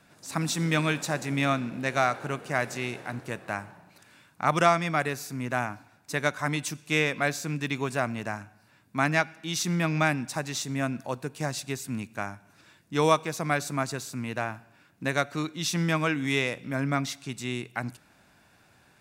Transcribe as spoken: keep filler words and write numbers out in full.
삼십 명을 찾으면 내가 그렇게 하지 않겠다. 아브라함이 말했습니다. 제가 감히 주께 말씀드리고자 합니다. 만약 이십 명만 찾으시면 어떻게 하시겠습니까? 여호와께서 말씀하셨습니다. 내가 그 이십 명을 위해 멸망시키지 않겠다.